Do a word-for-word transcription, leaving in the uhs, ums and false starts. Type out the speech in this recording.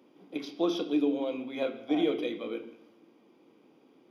explicitly the one, we have videotape of it.